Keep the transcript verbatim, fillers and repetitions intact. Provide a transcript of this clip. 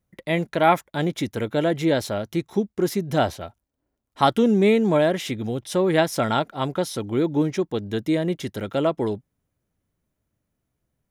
And craft आनी चित्रकला जी आसा ती खूब प्रसिध्द आसा. हातूंत मेन म्हळ्यार शिगमोत्सव ह्या सणाक आमकां सगळ्यो गोंयच्यो पद्दती आनी चित्रकला पळोव